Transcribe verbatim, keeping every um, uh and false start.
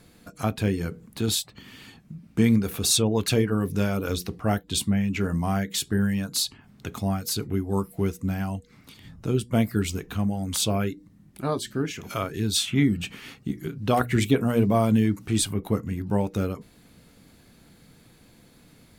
I tell you, just being the facilitator of that as the practice manager, in my experience, the clients that we work with now, those bankers that come on site, oh, it's crucial. Uh, is huge. You, doctors getting ready to buy a new piece of equipment. You brought that up.